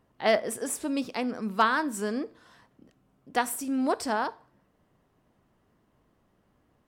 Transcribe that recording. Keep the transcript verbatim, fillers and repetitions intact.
Äh, es ist für mich ein Wahnsinn, dass die Mutter